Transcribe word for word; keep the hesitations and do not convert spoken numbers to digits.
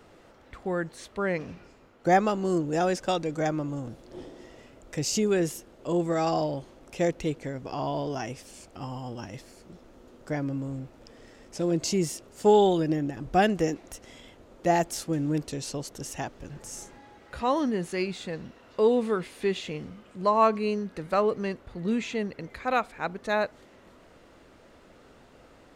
towards spring. Grandma Moon. We always called her Grandma Moon because she was overall caretaker of all life, all life. Grandma Moon. So when she's full and abundant, that's when winter solstice happens. Colonization, overfishing, logging, development, pollution, and cut off habitat.